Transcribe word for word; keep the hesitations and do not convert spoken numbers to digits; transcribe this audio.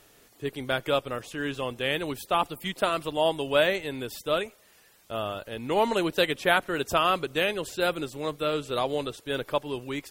Picking back up in our series on Daniel. We've stopped a few times along the way in this study. Uh, and normally we take a chapter at a time, but Daniel seven is one of those that I want to spend a couple of weeks